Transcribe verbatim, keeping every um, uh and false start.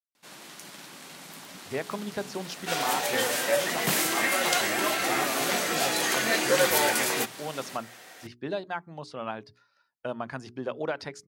Der Kommunikationsspieler Marke, ohne dass man sich Bilder merken muss, sondern halt, äh, man kann sich Bilder oder Text